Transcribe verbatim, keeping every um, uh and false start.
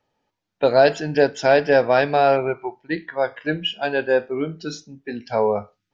Bereits in der Zeit der Weimarer Republik war Klimsch einer der berühmtesten Bildhauer.